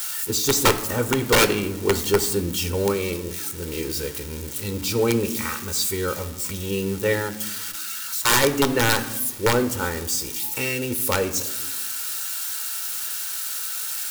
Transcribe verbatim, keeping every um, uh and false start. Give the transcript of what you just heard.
it's just that everybody was just enjoying the music and enjoying the atmosphere of being there. I did not one time see any fights.